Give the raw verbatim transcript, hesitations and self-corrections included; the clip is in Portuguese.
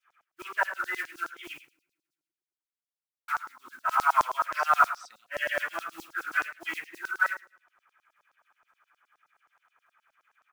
pelo que a cadeia diz assim, ácidos e tal, aquelas, é, umas músicas mais conhecidas, mas